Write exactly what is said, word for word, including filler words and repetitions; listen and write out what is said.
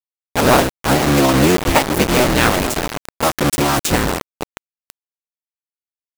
Hello, I am your new pet video narrator. Welcome to our channel.